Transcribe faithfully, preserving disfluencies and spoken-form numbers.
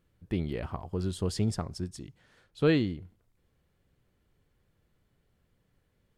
定也好，或是说欣赏自己。所以